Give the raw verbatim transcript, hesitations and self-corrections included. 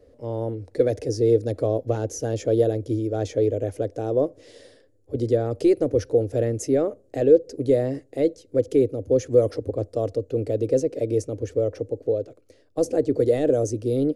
a következő évnek a változása, a jelen kihívásaira reflektálva, hogy ugye a kétnapos konferencia előtt ugye egy vagy két napos workshopokat tartottunk eddig, ezek egész napos workshopok voltak. Azt látjuk, hogy erre az igény